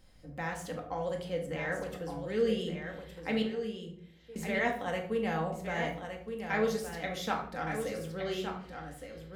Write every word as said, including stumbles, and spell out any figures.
the best of all the kids there, which was really, there, which was I mean, really, he's very I mean, athletic, we know, he's very but athletic, we know, I was just, I was shocked, honestly. I was, just, it was really, I was shocked, honestly. It was really